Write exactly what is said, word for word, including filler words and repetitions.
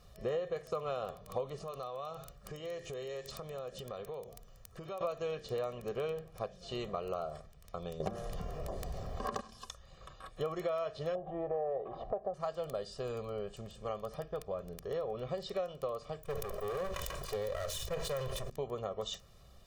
내 백성아 거기서 나와 그의 죄에 참여하지 말고 그가 받을 재앙들을 받지 말라. 아멘. 예, 우리가 지난주일에 십팔 장 사 절 말씀을 중심으로 한번 살펴보았는데요. 오늘 한 시간 더 살펴보고 이제 십팔 장 뒷부분하고